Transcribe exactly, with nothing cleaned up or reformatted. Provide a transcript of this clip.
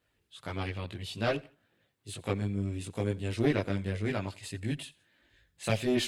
Ils sont quand même arrivés en demi-finale. Ils ont quand même, ils ont quand même bien joué. Il a quand même bien joué. Il a marqué ses buts. Ça fait,